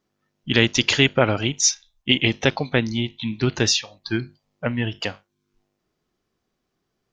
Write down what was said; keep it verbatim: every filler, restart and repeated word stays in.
Il a été créé par le Ritz et est accompagné d'une dotation de américains.